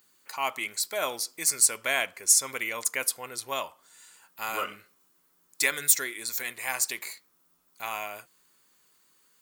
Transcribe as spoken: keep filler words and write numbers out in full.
copying spells isn't so bad because somebody else gets one as well. Um, right. Demonstrate is a fantastic uh,